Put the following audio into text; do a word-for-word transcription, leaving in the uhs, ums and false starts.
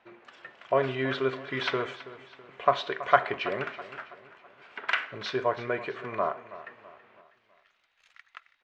I'm going to use a little piece of plastic packaging and see if I can make it from that.